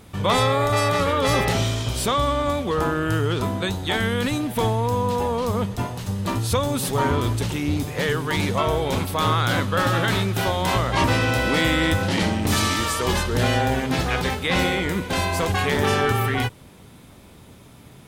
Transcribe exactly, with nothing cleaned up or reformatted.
Some words that yearning for, so swell to keep every home fire burning for. We'd be so grand at the game, so carefree.